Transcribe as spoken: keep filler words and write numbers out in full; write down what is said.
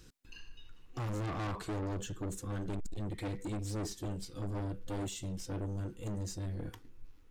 Other archaeological findings indicate the existence of a Dacian settlement in this area.